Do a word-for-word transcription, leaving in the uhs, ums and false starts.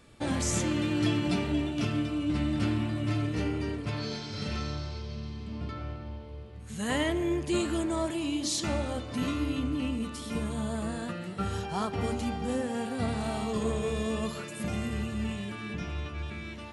Δεν τη γνωρίζω την ίδια από την πέρα όχθη.